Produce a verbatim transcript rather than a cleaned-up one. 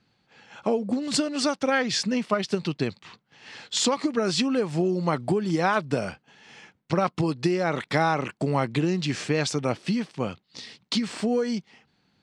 Alguns anos atrás, nem faz tanto tempo. Só que o Brasil levou uma goleada para poder arcar com a grande festa da FIFA, que foi